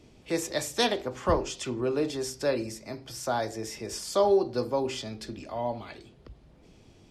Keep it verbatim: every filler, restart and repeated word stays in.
His aesthetic approach to religious studies emphasizes his sole devotion to the Almighty.